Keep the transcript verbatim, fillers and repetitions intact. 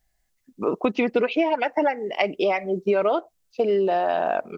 كنت بتروحيها مثلا يعني زيارات في ال-